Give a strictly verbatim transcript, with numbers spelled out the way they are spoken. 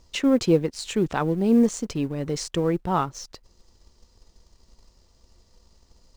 surety of its truth, I will name the city where this story passed.